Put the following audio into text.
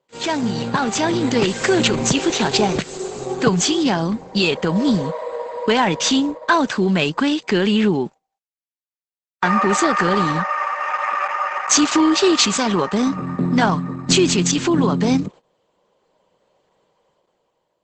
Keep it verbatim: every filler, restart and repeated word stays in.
让你傲娇应对各种肌肤挑战，懂精油也懂你。维尔汀奥图玫瑰隔离乳，常不做隔离，肌肤一直在裸奔 ，No， 拒绝肌肤裸奔。